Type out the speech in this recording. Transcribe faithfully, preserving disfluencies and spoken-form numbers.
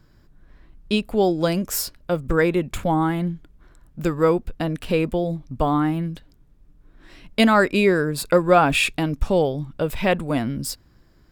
Equal lengths of braided twine the rope and cable bind. In our ears a rush and pull of headwinds,